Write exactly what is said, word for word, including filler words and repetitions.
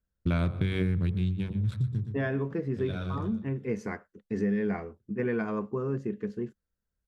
latte, vainilla. De algo que sí soy Helado. fan, eh, exacto, es el helado. Del helado puedo decir que soy fan.